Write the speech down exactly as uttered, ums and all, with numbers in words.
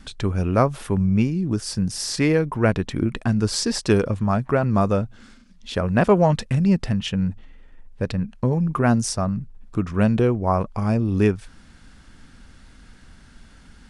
to her love for me with sincere gratitude, and the sister of my grandmother shall never want any attention that an own grandson could render while I live.